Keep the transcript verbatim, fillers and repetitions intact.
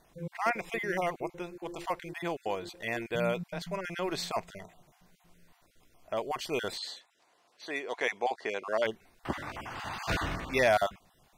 trying to figure out what the what the fucking deal was, and uh, that's when I noticed something. Uh, watch this. See, okay, bulkhead, right? Yeah,